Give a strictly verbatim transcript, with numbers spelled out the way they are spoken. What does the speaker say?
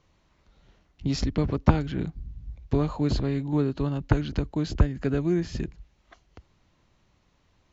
Если папа так же плохой в свои годы, то она также такой станет, когда вырастет.